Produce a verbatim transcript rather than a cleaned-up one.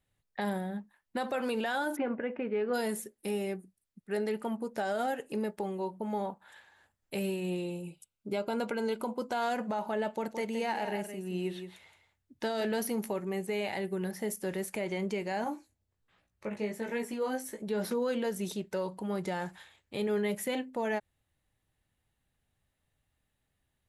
Ah, no, por mi lado, siempre que llego es eh, prender el computador y me pongo como, eh, ya cuando prendo el computador, bajo a la portería a Portería a recibir recibir. todos los informes de algunos gestores que hayan llegado, porque esos recibos yo subo y los digito como ya en un Excel por